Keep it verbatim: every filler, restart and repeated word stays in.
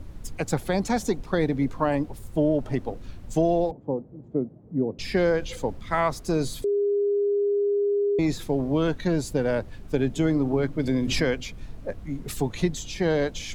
It's a fantastic prayer to be praying for people, for, for, for your church, for pastors, for, for workers that are, that are doing the work within the church, for kids' church,